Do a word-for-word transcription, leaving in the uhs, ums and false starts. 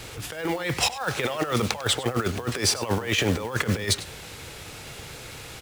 Fenway Park in honor of the park's one hundredth birthday celebration. Billerica-based